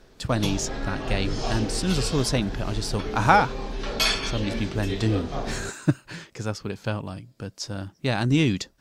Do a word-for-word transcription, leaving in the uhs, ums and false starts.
twenties that game, and as soon as I saw the Satan Pit, I just thought, aha! Somebody's been playing Doom, because that's what it felt like. But uh, yeah, and the Ood.